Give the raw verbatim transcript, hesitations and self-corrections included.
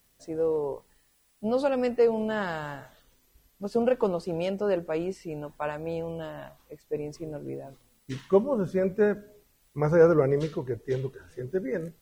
Ha sido no solamente una, pues un reconocimiento del país, sino para mí una experiencia inolvidable. ¿Y cómo se siente, más allá de lo anímico, que entiendo que se siente bien,